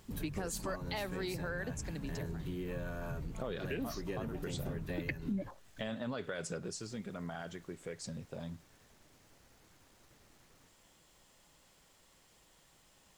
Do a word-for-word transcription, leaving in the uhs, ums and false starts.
because for every herd, it's going to be different. He, uh, oh yeah, like, forget everything for a day. And, and and like Brad said, this isn't going to magically fix anything.